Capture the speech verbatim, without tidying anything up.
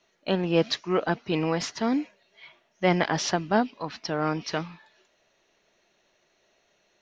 Elliott grew up in Weston, then a suburb of Toronto.